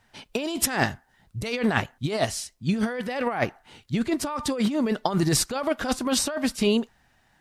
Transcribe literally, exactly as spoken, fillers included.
anytime, day or night. Yes, you heard that right. You can talk to a human on the Discover customer service team